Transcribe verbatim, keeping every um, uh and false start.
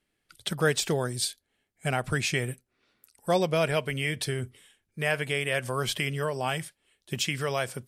It's a great stories, and I appreciate it. We're all about helping you to navigate adversity in your life, to achieve your life of